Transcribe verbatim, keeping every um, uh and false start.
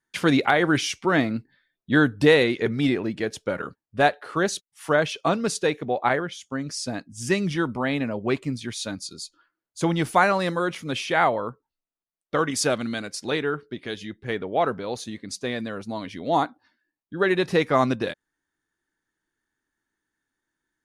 For the Irish Spring, your day immediately gets better. That crisp, fresh, unmistakable Irish Spring scent zings your brain and awakens your senses. So when you finally emerge from the shower, thirty-seven minutes later, because you pay the water bill so you can stay in there as long as you want, you're ready to take on the day.